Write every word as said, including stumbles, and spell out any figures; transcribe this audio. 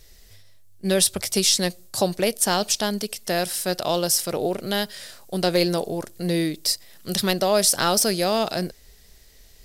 Nurse Practitioner komplett selbstständig dürfen alles verordnen und an welchen Ort nicht. Und ich meine, da ist es auch so, ja, ein